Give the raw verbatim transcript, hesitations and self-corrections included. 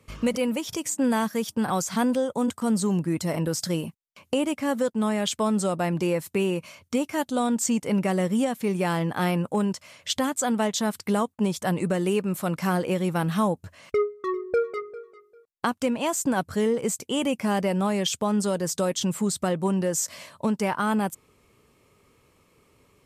Mit den wichtigsten Nachrichten aus Handel und Konsumgüterindustrie. Edeka wird neuer Sponsor beim D F B, Decathlon zieht in Galeria-Filialen ein und Staatsanwaltschaft glaubt nicht an Überleben von Karl Erivan Haup. Ab dem ersten April ist Edeka der neue Sponsor des Deutschen Fußballbundes und der A-Nationalmannschaft